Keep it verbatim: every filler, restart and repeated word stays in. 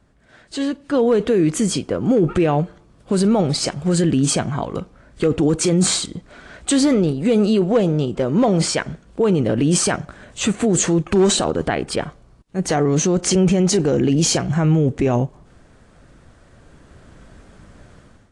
就是各位对于自己的目标或是梦想或是理想好了有多坚持，就是你愿意为你的梦想为你的理想去付出多少的代价。那假如说今天这个理想和目标